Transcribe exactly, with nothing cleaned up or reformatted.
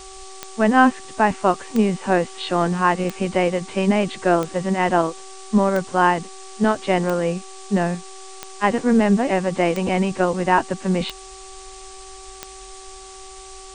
When asked by Fox News host Sean Hyde if he dated teenage girls as an adult, Moore replied, "Not generally, no. I don't remember ever dating any girl without the permission."